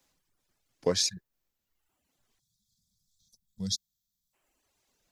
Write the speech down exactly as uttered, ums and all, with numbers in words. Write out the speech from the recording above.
Pues sí, pues